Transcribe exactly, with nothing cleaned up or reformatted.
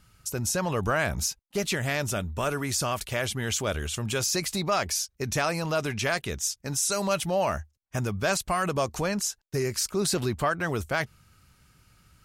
than similar brands. Get your hands on buttery soft cashmere sweaters from just sixty bucks, Italian leather jackets, and so much more. And the best part about Quince, they exclusively partner with factories.